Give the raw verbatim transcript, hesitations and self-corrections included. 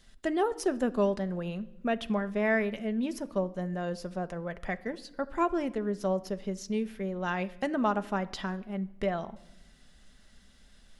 The notes of the golden wing, much more varied and musical than those of other woodpeckers, are probably the results of his new free life in the modified tongue and bill.